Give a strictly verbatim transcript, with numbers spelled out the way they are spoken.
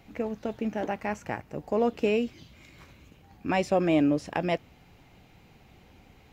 que eu tô pintando a cascata. Eu coloquei mais ou menos a metade